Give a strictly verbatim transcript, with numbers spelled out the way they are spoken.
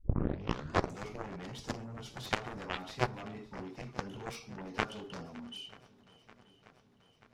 Ambdós moviments tenen una especial rellevància en l'àmbit polític de dues comunitats autònomes.